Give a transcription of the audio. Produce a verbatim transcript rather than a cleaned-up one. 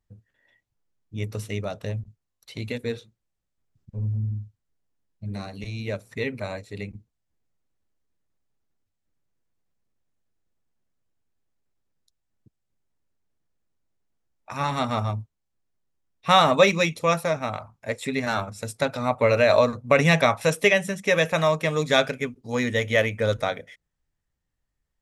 ये तो सही बात है। ठीक है फिर। हम्म, मनाली या फिर दार्जिलिंग। हाँ हाँ हाँ हाँ। हाँ वही वही थोड़ा सा, हाँ एक्चुअली हाँ, सस्ता कहाँ पड़ रहा है और बढ़िया कहाँ, सस्ते का सेंस कि अब ऐसा ना हो कि हम लोग जा करके वही हो जाए कि यार ये गलत आ गए।